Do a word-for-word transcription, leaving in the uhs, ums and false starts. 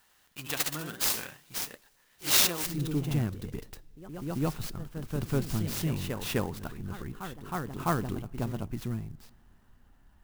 "In just a moment, sir," he said. "The shell seems to have jammed a bit." The officer, for the first time seeing the shell stuck in the breech, hurriedly gathered up his reins.